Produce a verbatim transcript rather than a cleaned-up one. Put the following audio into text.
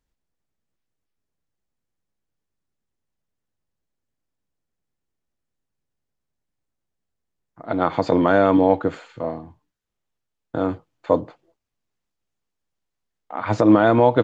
انا حصل معايا مواقف اه آه، اتفضل. حصل معايا موقف